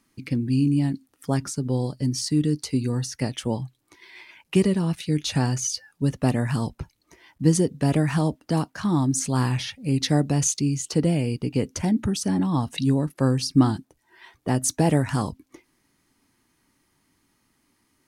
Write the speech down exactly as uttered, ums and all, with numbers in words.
convenient, flexible, and suited to your schedule. Get it off your chest with BetterHelp. Visit betterhelp.com slash HRBesties today to get ten percent off your first month. That's BetterHelp.